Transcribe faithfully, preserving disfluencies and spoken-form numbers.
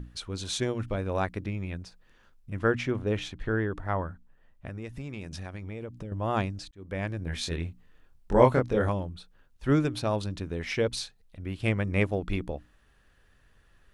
was assumed by the Lacedaemonians in virtue of their superior power, and the Athenians, having made up their minds to abandon their city, broke up their homes, threw themselves into their ships, and became a naval people.